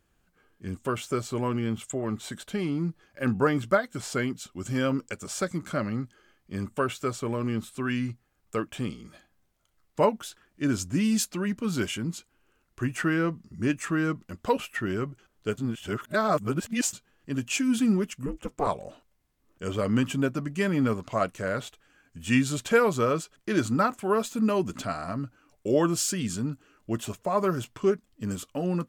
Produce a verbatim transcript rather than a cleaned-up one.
in First Thessalonians four and sixteen, and brings back the saints with him at the second coming in First Thessalonians three thirteen. Folks, it is these three positions, pre-trib, mid-trib, and post-trib, that is into choosing which group to follow. As I mentioned at the beginning of the podcast, Jesus tells us it is not for us to know the time or the season which the Father has put in his own